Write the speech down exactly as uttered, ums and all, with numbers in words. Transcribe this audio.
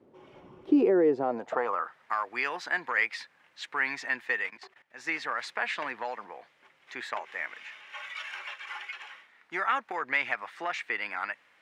Key areas on the trailer are wheels and brakes, springs and fittings, as these are especially vulnerable to salt damage. Your outboard may have a flush fitting on it